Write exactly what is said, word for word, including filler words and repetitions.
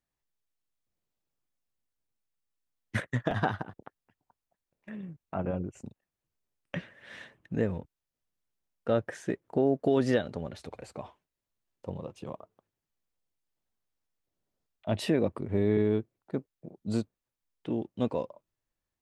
あるあるですね。でも、学生、高校時代の友達とかですか？友達は。あ、中学、へえ、結構ずっと、なんか、